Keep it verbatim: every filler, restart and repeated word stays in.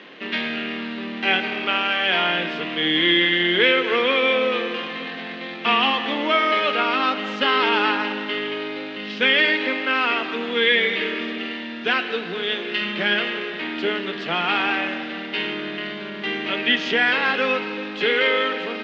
and my eyes a mirror of the world outside, thinking of the ways that the wind can turn the tide, and these shadows turn from